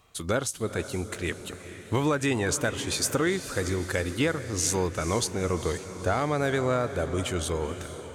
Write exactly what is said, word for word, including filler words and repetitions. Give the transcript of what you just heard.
Государство таким крепким. Во владение старшей сестры входил карьер с золотоносной рудой. Там она вела добычу золота.